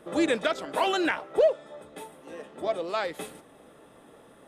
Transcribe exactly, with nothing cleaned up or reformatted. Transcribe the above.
We done Dutch, I'm rolling now. Woo! Yeah. What a life.